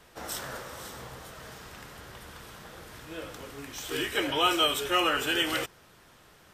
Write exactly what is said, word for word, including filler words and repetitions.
So you can blend those colors any way.